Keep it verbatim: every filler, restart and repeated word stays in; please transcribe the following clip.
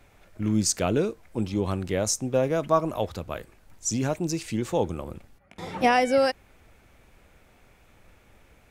Luis Galle und Johann Gerstenberger waren auch dabei. Sie hatten sich viel vorgenommen. Ja, also